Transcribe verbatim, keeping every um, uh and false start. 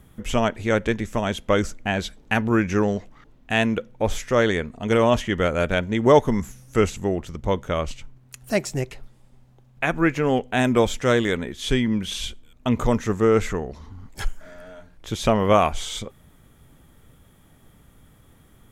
website he identifies both as Aboriginal and Australian. I'm going to ask you about that, Anthony. Welcome, first of all, to the podcast. Thanks, Nick. Aboriginal and Australian, it seems uncontroversial uh, to some of us.